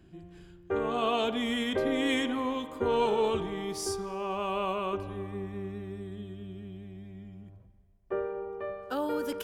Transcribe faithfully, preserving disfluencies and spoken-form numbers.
Aditino colisati. Oh, the